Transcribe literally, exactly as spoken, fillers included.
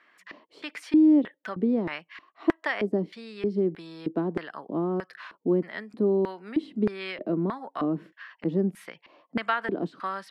شي كتير طبيعي، حتى إذا في يجي ببعض الأوقات وين أنتو مش بموقف جنسي. يعني بعض الأشخاص